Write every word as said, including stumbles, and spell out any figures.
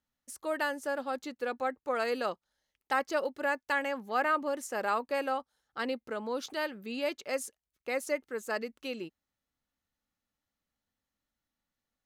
Disco dancer हो चित्रपट पळयलो, ताचे उपरांत ताणें वरांभर सराव केलो आनी प्रमोशनल व्हीएचएस कॅसेट प्रसारीत केली.